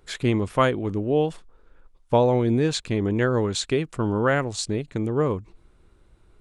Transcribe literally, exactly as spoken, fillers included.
came a fight with a wolf. Following this came a narrow escape from a rattlesnake in the road.